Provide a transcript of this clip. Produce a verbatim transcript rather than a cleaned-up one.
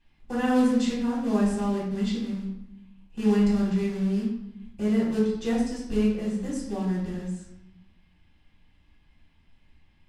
When I was in Chicago, I saw Lake Michigan. He went on dreamily, and it looked just as big as this water does.